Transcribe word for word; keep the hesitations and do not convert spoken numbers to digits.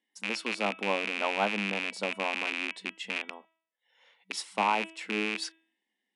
So this was uploaded eleven minutes over on my YouTube channel. Is five truths